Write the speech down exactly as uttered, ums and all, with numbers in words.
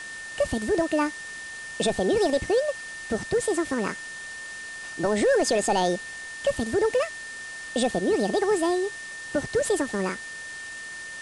Que faites-vous donc là? Je fais mûrir des prunes pour tous ces enfants-là. Bonjour, monsieur le soleil. Que faites-vous donc là? Je fais mûrir des groseilles pour tous ces enfants-là.